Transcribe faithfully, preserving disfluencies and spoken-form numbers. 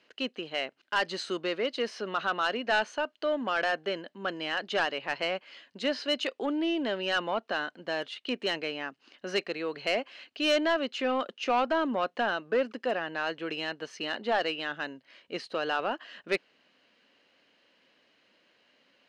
ਕੀਤੀ ਹੈ। ਅੱਜ ਸੂਬੇ ਵਿੱਚ ਇਸ ਮਹਾਮਾਰੀ ਦਾ ਸਭ ਤੋਂ ਮਾੜਾ ਦਿਨ ਮੰਨਿਆ ਜਾ ਰਿਹਾ ਹੈ, ਜਿਸ ਵਿੱਚ ਉੱਨੀ ਨਵੀਆਂ ਮੌਤਾਂ ਦਰਜ ਕੀਤੀਆਂ ਗਈਆਂ। ਜ਼ਿਕਰਯੋਗ ਹੈ ਕਿ ਇਹਨਾਂ ਵਿੱਚੋਂ ਚੌਦਾਂ ਮੌਤਾਂ ਬਿਰਧ ਘਰਾਂ ਨਾਲ ਜੁੜੀਆਂ ਦੱਸੀਆਂ ਜਾ ਰਹੀਆਂ ਹਨ। ਇਸ ਤੋਂ ਇਲਾਵਾ